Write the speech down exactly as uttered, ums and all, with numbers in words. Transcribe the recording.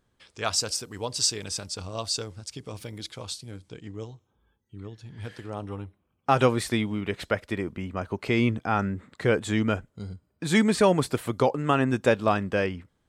the assets that we want to see in a centre half. So let's keep our fingers crossed, you know, that he will, he will hit the ground running. And obviously we would expect it, it would be Michael Keane and Kurt Zouma. Mm-hmm. Zouma's almost a forgotten man in the deadline day